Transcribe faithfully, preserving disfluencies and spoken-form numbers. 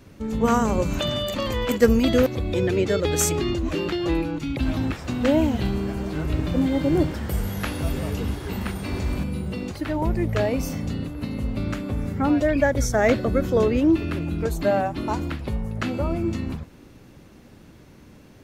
Wow, in the middle, in the middle of the sea. Yeah, come and have a look. To the water, guys. From there, that side, overflowing. Across the path I'm going.